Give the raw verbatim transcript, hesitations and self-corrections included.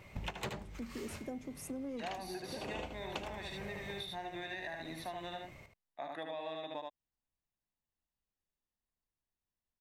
Çünkü eskiden çok sinemaya gittik. Ya sık sık yapmıyoruz ama şimdi biliyorsun hani böyle yani insanların akrabalarla